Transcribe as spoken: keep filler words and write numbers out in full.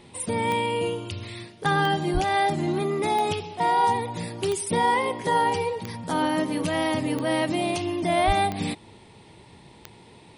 Say, love you every minute that we second. Love you everywhere in there.